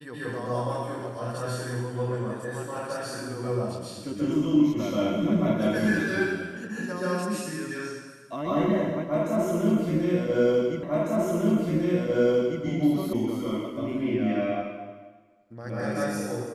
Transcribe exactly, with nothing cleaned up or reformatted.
Yok, damat yok, arkadaşları kullanıyorlar, eski arkadaşları kullanıyorlar. Kötü bulmuşlar, yanlış diyoruz. Aynen, hatta sanırım ki hatta sanırım ki bir boks görmüşler, adını neydi ya? Mike Tyson.